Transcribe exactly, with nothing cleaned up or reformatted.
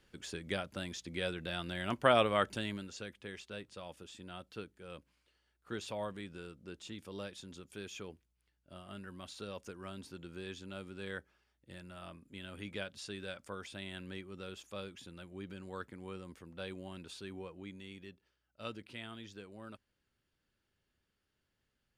folks that got things together down there. And I'm proud of our team in the Secretary of State's office. You know, I took uh, Chris Harvey, the, the chief elections official uh, under myself that runs the division over there. And, um, you know, he got to see that firsthand, meet with those folks, and they, we've been working with them from day one to see what we needed. Other counties that weren't